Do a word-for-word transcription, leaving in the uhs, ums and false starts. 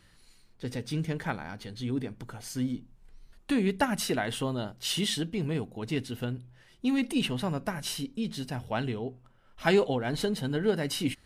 这在今天看来啊，简直有点不可思议。对于大气来说呢，其实并没有国界之分，因为地球上的大气一直在环流，还有偶然生成的热带气旋